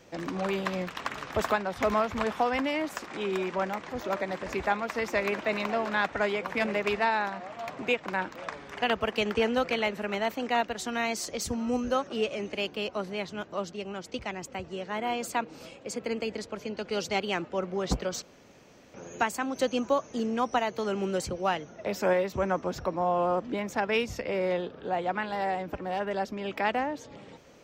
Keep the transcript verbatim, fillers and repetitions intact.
Muy, pues cuando somos muy jóvenes y bueno, pues lo que necesitamos es seguir teniendo una proyección de vida digna. Claro, porque entiendo que la enfermedad en cada persona es, es un mundo y entre que os, os diagnostican hasta llegar a esa, ese treinta y tres por ciento que os darían por vuestros, pasa mucho tiempo y no para todo el mundo es igual. Eso es, bueno, pues como bien sabéis, eh, la llaman la enfermedad de las mil caras.